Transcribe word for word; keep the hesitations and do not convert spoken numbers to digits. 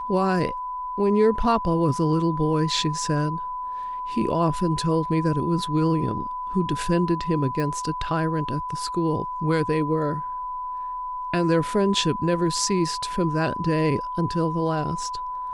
Why, when your papa was a little boy, she said, he often told me that it was William who defended him against a tyrant at the school where they were, and their friendship never ceased from that day until the last.